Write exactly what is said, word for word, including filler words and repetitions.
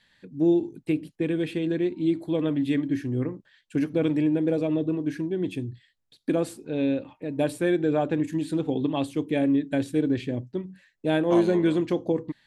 Bu teknikleri ve şeyleri iyi kullanabileceğimi düşünüyorum. Çocukların dilinden biraz anladığımı düşündüğüm için biraz e, dersleri de zaten üçüncü sınıf oldum. Az çok yani dersleri de şey yaptım. Yani o yüzden Anladım. gözüm çok korkmuyor.